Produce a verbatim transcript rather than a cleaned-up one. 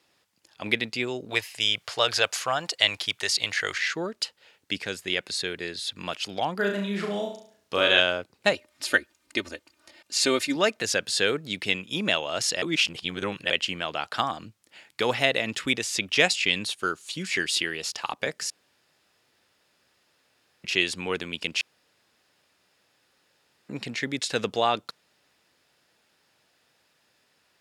I'm going to deal with the plugs up front and keep this intro short because the episode is much longer than usual. But, uh, hey, it's free. Deal with it. So if you like this episode, you can email us at wishinhimudum at gmail dot com. Go ahead and tweet us suggestions for future serious topics, which is more than we can ch- and contributes to the blog